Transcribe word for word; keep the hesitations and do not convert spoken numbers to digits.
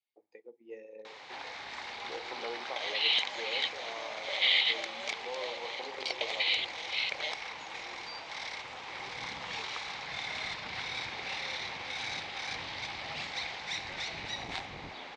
Capire è fondamentale la conoscenza